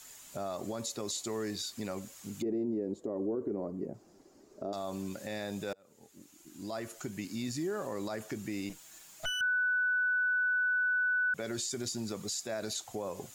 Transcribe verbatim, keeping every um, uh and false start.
uh, once those stories, you know, get in you and start working on you. Um, and uh, life could be easier, or life could be better citizens of a status quo.